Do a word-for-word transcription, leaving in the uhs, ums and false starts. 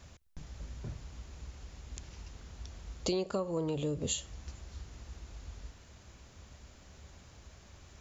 ты никого не любишь